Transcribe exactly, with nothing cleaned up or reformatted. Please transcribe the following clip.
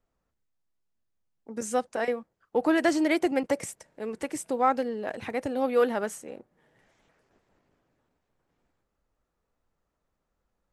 بالظبط ايوه. وكل ده generated من تكست، من تكست وبعض ال- الحاجات اللي هو بيقولها بس يعني.